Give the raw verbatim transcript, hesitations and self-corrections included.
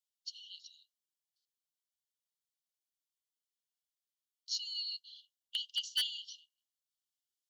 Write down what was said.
ใช่ค่ะชื่อเอกซี่ค่ะ